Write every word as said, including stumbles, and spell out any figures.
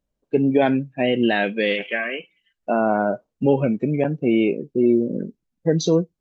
kinh doanh hay là về cái ờ, mô hình kinh doanh thì thì hên xui.